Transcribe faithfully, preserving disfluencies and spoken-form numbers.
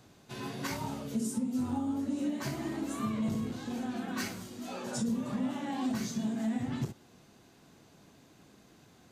It's the only explanation to question it.